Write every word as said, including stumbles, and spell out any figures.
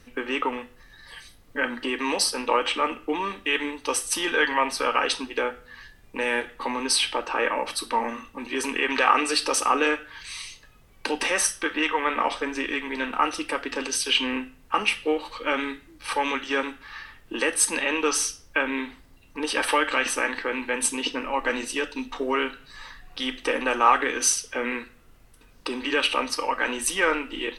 Bewegung ähm, geben muss in Deutschland, um eben das Ziel irgendwann zu erreichen, wieder eine kommunistische Partei aufzubauen. Und wir sind eben der Ansicht, dass alle Protestbewegungen, auch wenn sie irgendwie einen antikapitalistischen Anspruch ähm, formulieren, letzten Endes ähm, nicht erfolgreich sein können, wenn es nicht einen organisierten Pol gibt, der in der Lage ist, ähm, den Widerstand zu organisieren, die